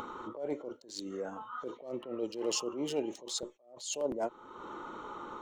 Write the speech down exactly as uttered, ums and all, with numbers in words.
Impari cortesia, per quanto un leggero sorriso gli fosse apparso agli angoli.